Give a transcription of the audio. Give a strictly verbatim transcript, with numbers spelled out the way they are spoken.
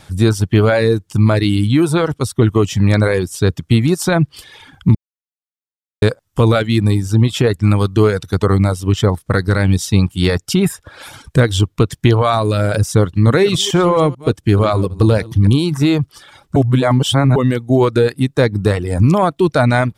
где запевает Мария Юзер, поскольку очень мне нравится эта певица. Половиной замечательного дуэта, который у нас звучал в программе Sing Ya Teeth. Также подпевала A Certain Ratio, подпевала Black Midi, Publiam Шанами года и так далее. Ну, а тут она